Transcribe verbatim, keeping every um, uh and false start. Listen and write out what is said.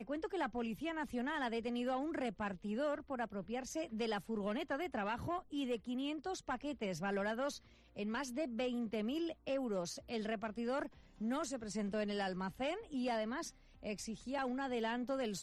Te cuento que la Policía Nacional ha detenido a un repartidor por apropiarse de la furgoneta de trabajo y de quinientos paquetes valorados en más de veinte mil euros. El repartidor no se presentó en el almacén y además exigía un adelanto del